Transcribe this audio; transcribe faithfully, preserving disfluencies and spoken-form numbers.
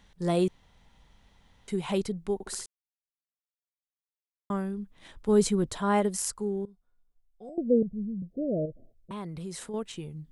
lazy, who hated books, home, boys who were tired of school, all these were his joy and his fortune.